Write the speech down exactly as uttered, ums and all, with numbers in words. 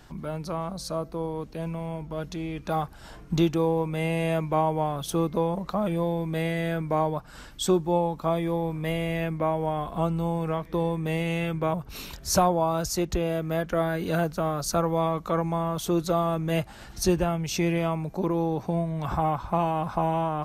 Benza sato teno batita dido me bawa sudo kayo me bawa subo kayo me bawa anurakto me bawa sawa site metra yaza sarva karma suza me sidam shiriam kuru hung ha ha ha